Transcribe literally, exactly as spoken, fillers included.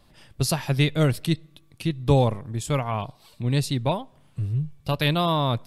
بصح هذه ايرث كي كي تدور بسرعه مناسبه تعطينا